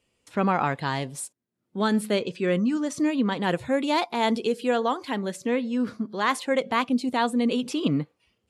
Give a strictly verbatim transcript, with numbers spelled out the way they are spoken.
from our archives. Ones that if you're a new listener, you might not have heard yet. And if you're a longtime listener, you last heard it back in two thousand eighteen.